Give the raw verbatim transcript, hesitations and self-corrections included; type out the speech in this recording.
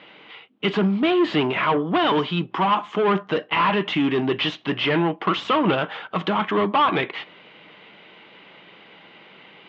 It's amazing how well he brought forth the attitude and the just the general persona of Doctor Robotnik.